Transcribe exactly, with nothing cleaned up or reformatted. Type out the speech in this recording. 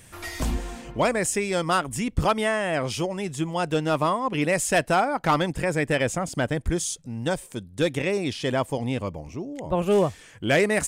Oui, mais c'est un mardi, première journée du mois de novembre. Il est sept heures, quand même très intéressant ce matin, plus neuf degrés chez La Fournière. Bonjour. Bonjour. La M R